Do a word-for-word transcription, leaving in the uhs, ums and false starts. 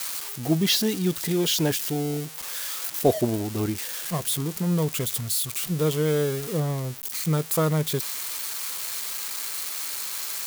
губиш се и откриваш нещо по-хубаво дори. Абсолютно, много често ми се случва. Даже а, това е най-често.